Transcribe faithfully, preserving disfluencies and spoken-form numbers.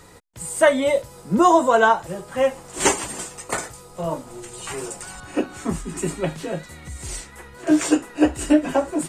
Ça y est, me revoilà, vous êtes prêts? Oh mon Dieu. Vous foutez de ma gueule. C'est pas possible.